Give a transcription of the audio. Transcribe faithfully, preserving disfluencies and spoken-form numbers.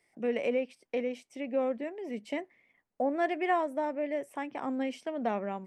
böyle eleş- eleştiri gördüğümüz için onlara biraz daha böyle sanki anlayışlı mı davranmalıyız?